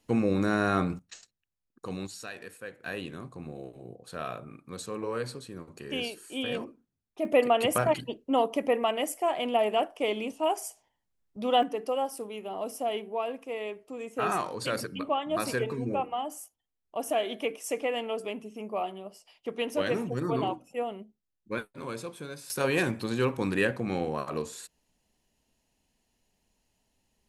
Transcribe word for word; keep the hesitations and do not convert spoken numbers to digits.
como una, como un side effect ahí, ¿no? Como, o sea, no es solo eso, sino que es Sí, y feo. que ¿Qué, qué, permanezca, pa- qué- en- no, que permanezca en la edad que elijas durante toda su vida. O sea, igual que tú dices Ah, o sea, se- va, veinticinco va a años y ser que nunca como, más, o sea, y que se queden los veinticinco años. Yo pienso que bueno, esta es bueno, buena ¿no? opción. Bueno, esa opción está bien, entonces yo lo pondría como a los